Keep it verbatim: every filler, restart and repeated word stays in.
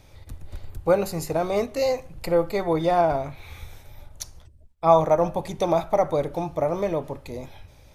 Bueno, sinceramente, creo que voy a ahorrar un poquito más para poder comprármelo porque